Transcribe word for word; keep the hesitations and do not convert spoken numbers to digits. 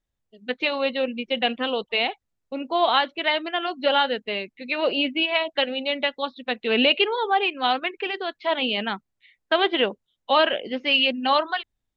बचे हुए जो नीचे डंठल होते हैं उनको आज के टाइम में ना लोग जला देते हैं, क्योंकि वो इजी है, कन्वीनियंट है, कॉस्ट इफेक्टिव है, लेकिन वो हमारे इन्वायरमेंट के लिए तो अच्छा नहीं है ना। समझ रहे हो। और जैसे ये नॉर्मल